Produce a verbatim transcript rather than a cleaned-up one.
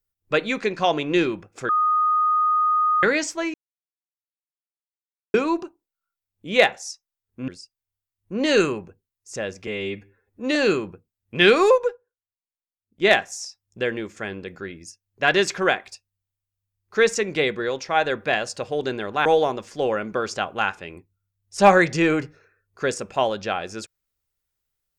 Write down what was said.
But you can call me Noob for Seriously? Noob? Yes. Noob, says Gabe. Noob. Noob? Yes, their new friend agrees. That is correct. Chris and Gabriel try their best to hold in their laugh, roll on the floor, and burst out laughing. Sorry, dude, Chris apologizes.